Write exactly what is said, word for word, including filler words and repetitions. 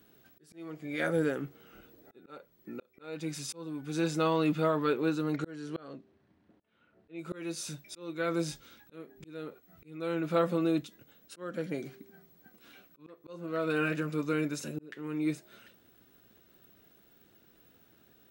This anyone can gather them. Not, not, not it takes a soul to possess not only power, but wisdom and courage as well. Any courageous soul gathers them, can learn a powerful new sword technique. Both my brother and I dreamt of learning this technique in one youth.